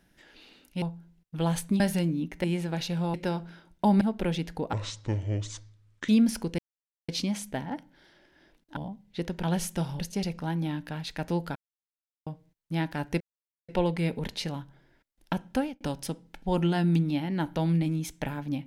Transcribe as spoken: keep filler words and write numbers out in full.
Je to vlastní omezení, který z vašeho to omého prožitku a z toho tím skutečně jste, že to ale z toho prostě řekla nějaká škatulka, nějaká typologie určila. A to je to, co podle mě na tom není správně.